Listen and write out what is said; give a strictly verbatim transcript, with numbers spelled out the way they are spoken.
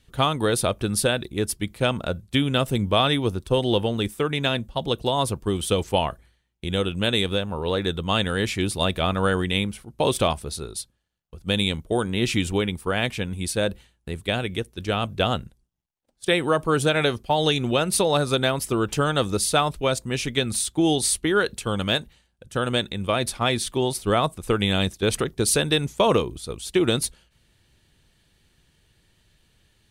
Congress, Upton said, it's become a do-nothing body with a total of only thirty-nine public laws approved so far. He noted many of them are related to minor issues like honorary names for post offices. With many important issues waiting for action, he said they've got to get the job done. State Representative Pauline Wetzel has announced the return of the Southwest Michigan School Spirit Tournament. The tournament invites high schools throughout the thirty-ninth District to send in photos of students